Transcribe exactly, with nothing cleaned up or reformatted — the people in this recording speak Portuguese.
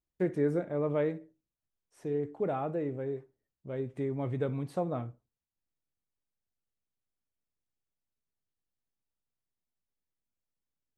certeza ela vai ser curada e vai, vai ter uma vida muito saudável.